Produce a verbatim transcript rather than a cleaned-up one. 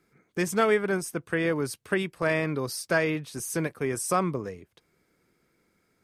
There's no evidence the prayer was pre-planned or staged as cynically as some believed.